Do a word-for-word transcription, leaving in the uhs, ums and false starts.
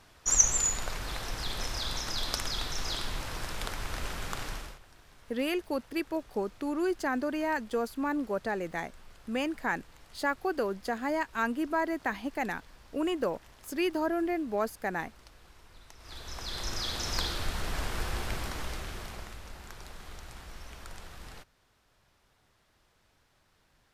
Rail ᱠᱚᱨᱛᱨᱤᱯᱚᱠᱠᱷᱚ ᱛᱩᱨᱩᱭ ᱪᱟᱸᱫᱳ ᱨᱮᱭᱟᱜ ᱡᱚᱥᱢᱟᱱ ᱜᱚᱴᱟ ᱞᱮᱫᱟᱭ, ᱢᱮᱱᱠᱷᱟᱱ ᱥᱟᱠᱳ ᱫᱚ ᱡᱟᱦᱟᱸᱭᱟᱜ ᱟᱸᱜᱤᱵᱷᱟᱨ ᱨᱮ ᱛᱟᱦᱮᱸ ᱠᱟᱱᱟ ᱩᱱᱤ ᱫᱚ ᱥᱨᱤᱫᱷᱚᱨᱚᱱ ᱨᱮᱱ ᱵᱚᱥ ᱠᱟᱱᱟᱭ ᱾